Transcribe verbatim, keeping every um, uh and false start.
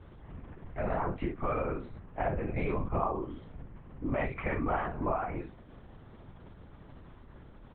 An anti-purse at an alehouse make a man wise.